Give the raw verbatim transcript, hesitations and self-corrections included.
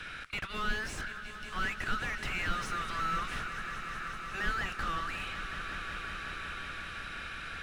It was, like other tales of love, melancholy.